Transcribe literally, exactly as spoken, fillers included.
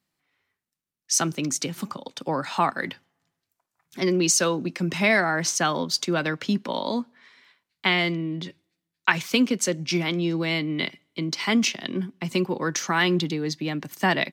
something's difficult or hard. And then we so we compare ourselves to other people. And I think it's a genuine intention. I think what we're trying to do is be empathetic.